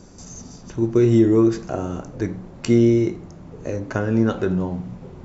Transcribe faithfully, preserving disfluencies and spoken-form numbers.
superheroes are the gay and currently not the norm